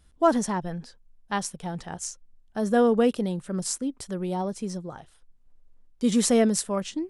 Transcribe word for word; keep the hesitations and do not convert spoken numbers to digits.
"What has happened?" asked the Countess, as though awakening from a sleep to the realities of life. "Did you say a misfortune?"